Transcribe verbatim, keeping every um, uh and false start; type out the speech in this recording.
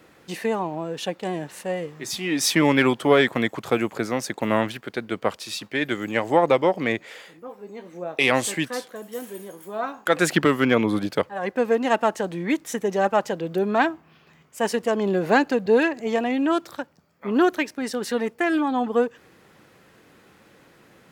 différent, euh, chacun fait. Et si, si on est l'Autois et qu'on écoute Radio Présence et qu'on a envie peut-être de participer, de venir voir d'abord, mais... D'abord venir voir. Et ensuite... C'est très très bien de venir voir. Quand est-ce qu'ils peuvent venir, nos auditeurs? Alors, ils peuvent venir à partir du huit, c'est-à-dire à partir de demain. Ça se termine le vingt-deux. Et il y en a une autre, une autre exposition, parce qu'on est tellement nombreux.